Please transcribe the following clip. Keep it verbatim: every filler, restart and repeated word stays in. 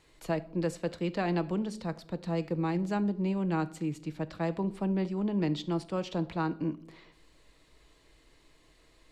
zeigten das Vertreter einer Bundestagspartei gemeinsam mit Neonazis die Vertreibung von Millionen Menschen aus Deutschland planten.